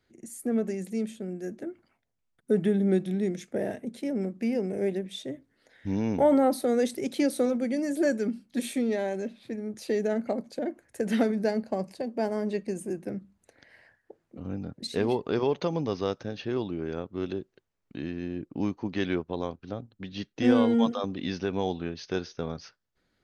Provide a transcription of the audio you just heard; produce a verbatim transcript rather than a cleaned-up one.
Sinemada izleyeyim şunu dedim. Ödüllü ödüllüymüş bayağı. İki yıl mı bir yıl mı öyle bir şey. Hmm. Ondan sonra işte iki yıl sonra bugün izledim. Düşün yani. Film şeyden kalkacak. Tedaviden kalkacak. Ben ancak izledim. Aynen. Ev, Şey, o- ev ortamında zaten şey oluyor ya böyle e, uyku geliyor falan filan. Bir ciddiye hmm, almadan bir izleme oluyor ister istemez.